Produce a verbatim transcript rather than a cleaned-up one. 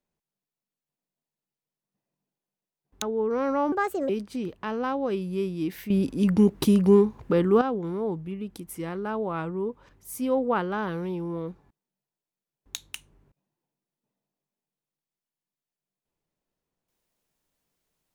Àwòrán rọ́ḿbà méjì aláwọ̀ ìyeyè fi igun-kí-igun pẹ̀lú àwòrán òbíríkìtì aláwọ̀ aró tí ó wà láàárín wọn.